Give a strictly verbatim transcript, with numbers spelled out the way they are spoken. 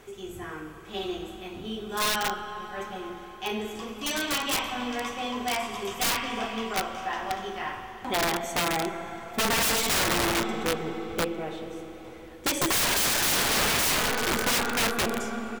his um, paintings, and he loved the first painting. And the feeling I get from the first painting class is exactly what he wrote about, what he got. Yeah, sorry. For my to do big brushes. This is not perfect.